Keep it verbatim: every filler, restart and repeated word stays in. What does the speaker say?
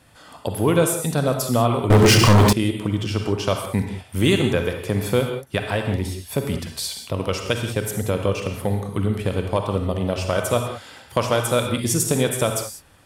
Obwohl das Internationale Olympische Komitee politische Botschaften während der Wettkämpfe ja eigentlich verbietet. Darüber spreche ich jetzt mit der Deutschlandfunk-Olympia-Reporterin Marina Schweizer. Frau Schweizer, wie ist es denn jetzt dazu